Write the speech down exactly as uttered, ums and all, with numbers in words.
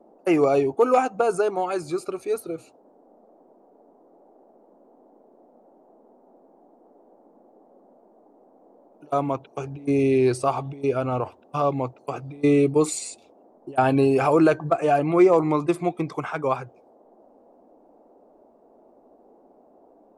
أيوه، أيوه، كل واحد بقى زي ما هو عايز يصرف، يصرف. لا مطروح دي صاحبي أنا رحتها مطروح دي، بص يعني هقول لك بقى، يعني موية والمالديف ممكن تكون حاجة واحدة.